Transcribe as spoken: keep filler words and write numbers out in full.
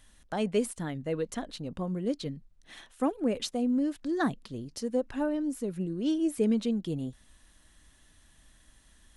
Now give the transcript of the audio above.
By this time they were touching upon religion, from which they moved lightly to the poems of Louise Imogen Guiney.